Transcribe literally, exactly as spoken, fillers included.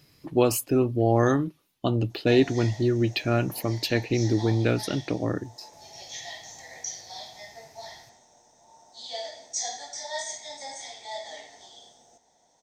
It was still warm on the plate when he returned from checking the windows and doors.